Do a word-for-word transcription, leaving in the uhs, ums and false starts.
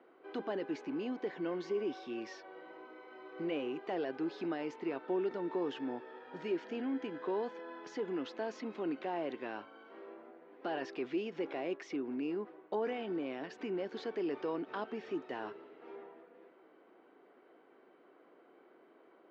του Πανεπιστημίου Τεχνών Ζηρίχης. Νέοι ταλαντούχοι μαέστροι από όλο τον κόσμο διευθύνουν την ΚΟΘ σε γνωστά συμφωνικά έργα. Παρασκευή δεκαέξι Ιουνίου, ώρα εννέα, στην αίθουσα τελετών Απιθύτα.